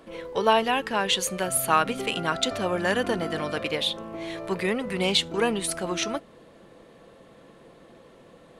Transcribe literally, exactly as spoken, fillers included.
Olaylar karşısında sabit ve inatçı tavırlara da neden olabilir. Bugün Güneş-Uranüs kavuşumu